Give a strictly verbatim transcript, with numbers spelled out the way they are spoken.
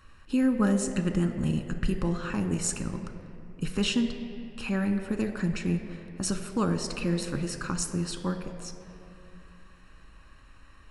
Here was evidently a people highly skilled, efficient, caring for their country as a florist cares for his costliest orchids.